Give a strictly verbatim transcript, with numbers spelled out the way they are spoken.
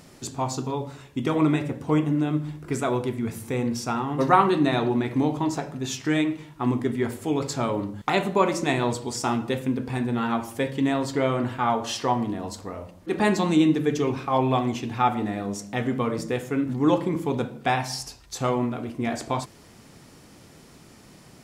as possible. You don't want to make a point in them because that will give you a thin sound. A rounded nail will make more contact with the string and will give you a fuller tone. Everybody's nails will sound different depending on how thick your nails grow and how strong your nails grow. It depends on the individual how long you should have your nails. Everybody's different. We're looking for the best tone that we can get as possible.